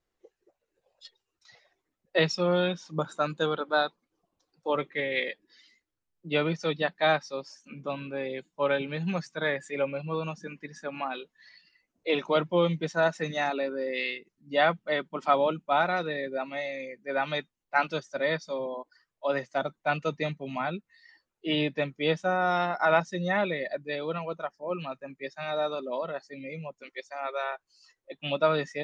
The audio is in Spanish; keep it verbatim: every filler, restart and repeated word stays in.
Eso es bastante verdad, porque yo he visto ya casos donde por el mismo estrés y lo mismo de uno sentirse mal, el cuerpo empieza a dar señales de ya, eh, por favor, para de darme, de darme tanto estrés o, o de estar tanto tiempo mal. Y te empieza a dar señales de una u otra forma, te empiezan a dar dolor a sí mismo, te empiezan a dar, eh, como estaba diciendo,